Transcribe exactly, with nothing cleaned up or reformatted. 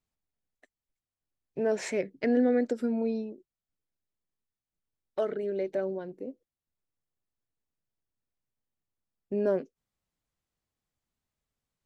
No sé, en el momento fue muy horrible y traumante. No,